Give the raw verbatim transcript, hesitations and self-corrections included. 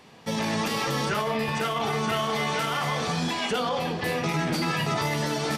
Don't, don't, don't, don't, don't you